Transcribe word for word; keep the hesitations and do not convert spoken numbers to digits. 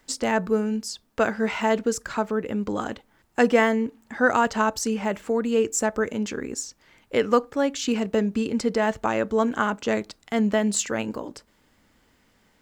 stab wounds, but her head was covered in blood. Again, her autopsy had forty-eight separate injuries. It looked like she had been beaten to death by a blunt object and then strangled.